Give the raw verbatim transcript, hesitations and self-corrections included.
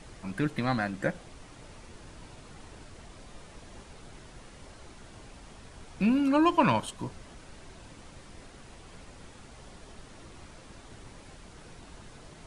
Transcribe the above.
ultimamente. Mm, non lo conosco.